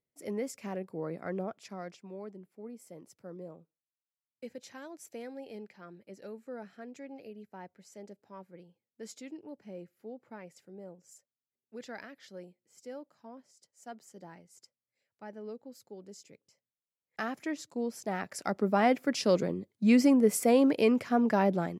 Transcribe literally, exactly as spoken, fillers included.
in this category are not charged more than forty cents per meal. If a child's family income is over one hundred eighty-five percent of poverty, the student will pay full price for meals, which are actually still cost subsidized by the local school district. After-school snacks are provided for children using the same income guidelines.